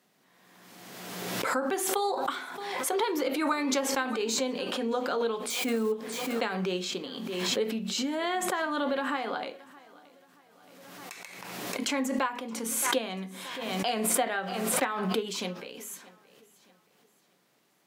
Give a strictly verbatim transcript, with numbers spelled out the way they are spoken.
purposeful. Sometimes if you're wearing just foundation, it can look a little too, too foundation-y. But if you just add a little bit of highlight, it turns it back into skin instead of foundation face.